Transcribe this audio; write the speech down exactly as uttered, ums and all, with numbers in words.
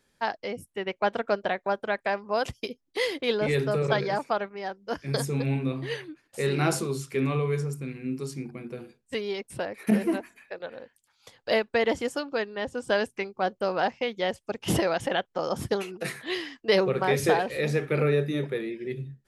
este, de cuatro contra cuatro acá en bot y, y Y los el tops allá Torres farmeando. en su mundo. El Sí, Nasus, que no lo ves hasta el minuto cincuenta. sí, exacto. No, no, no. Eh, pero si es un buenazo, sabes que en cuanto baje ya es porque se va a hacer a todos de un, de un Porque ese, masazo. ese perro ya tiene pedigrí.